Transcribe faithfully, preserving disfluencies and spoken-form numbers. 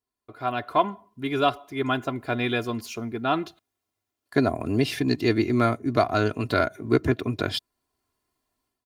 Arcana Punkt com. Wie gesagt, die gemeinsamen Kanäle sonst schon genannt. Genau, und mich findet ihr wie immer überall unter Whippet unter